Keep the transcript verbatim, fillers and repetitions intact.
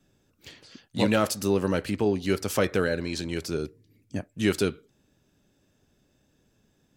You well, now have to deliver my people. You have to fight their enemies, and you have to, yeah. you have to